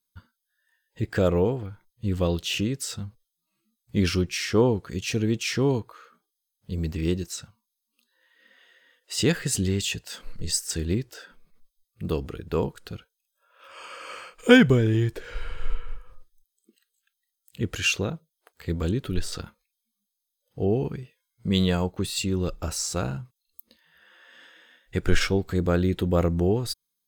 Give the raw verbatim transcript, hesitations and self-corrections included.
И корова, и волчица, и жучок, и червячок, и медведица. Всех излечит, исцелит добрый доктор. Айболит. И пришла к Айболиту лиса. Ой, меня укусила оса. И пришел к Айболиту барбос.